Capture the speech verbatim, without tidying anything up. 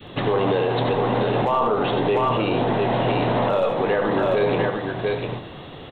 twenty minutes, but the thermometer is the big key, big key, uh, whatever you're cooking, whatever you're cooking.